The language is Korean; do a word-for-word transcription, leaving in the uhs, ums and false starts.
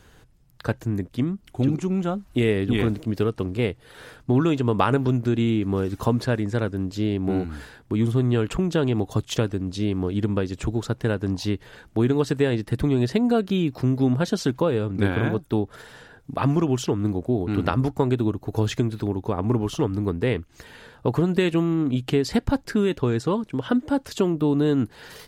같은 느낌? 공중전? 좀, 예, 좀 예. 그런 느낌이 들었던 게, 뭐 물론 이제 뭐 많은 분들이 뭐 검찰 인사라든지 뭐, 음. 뭐 윤석열 총장의 뭐 거취라든지 뭐 이른바 이제 조국 사태라든지 뭐 이런 것에 대한 이제 대통령의 생각이 궁금하셨을 거예요. 근데 네. 그런 것도 안 물어볼 수는 없는 거고, 또 음. 남북 관계도 그렇고 거시경제도 그렇고 안 물어볼 수는 없는 건데, 어, 그런데 좀 이렇게 세 파트에 더해서 좀 한 파트 정도는